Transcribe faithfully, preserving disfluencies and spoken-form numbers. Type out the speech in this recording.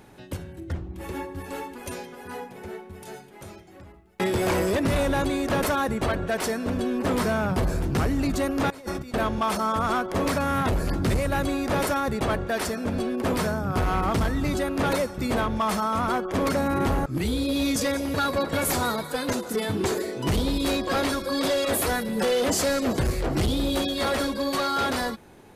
నేల మీద జారి పడ్డ చంద్రుడా మళ్ళీ జన్మ ఎత్తిన మహాత్ముడా నేల మీద జారి పడ్డ చంద్రుడా మళ్ళీ జన్మ ఎత్తిన మహాత్ముడా నీ జన్మ ఒక స్వాతంత్ర్యం నీ పలుకులే సందేశం నీ అడుగు